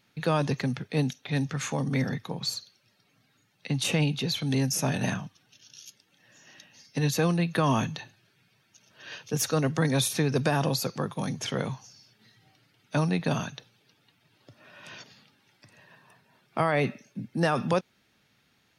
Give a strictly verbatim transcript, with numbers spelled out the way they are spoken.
God that can, can perform miracles and change us from the inside out. And it's only God that's going to bring us through the battles that we're going through. Only God. All right. Now, what